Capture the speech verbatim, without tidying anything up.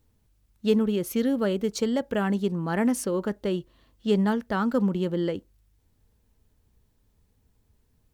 என்னுடைய சிறுவயது செல்லப்பிராணியின் மரண சோகத்தை என்னால் தாங்க முடியவில்லை.